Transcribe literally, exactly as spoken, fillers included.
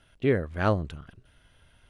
Dear Valentine,